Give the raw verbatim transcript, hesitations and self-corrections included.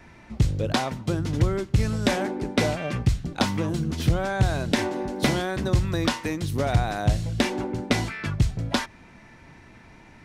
But I've been working like a dog. I've been trying, trying to make things right.